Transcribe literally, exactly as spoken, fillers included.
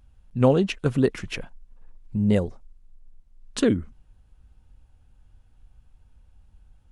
Knowledge of literature, nil. two.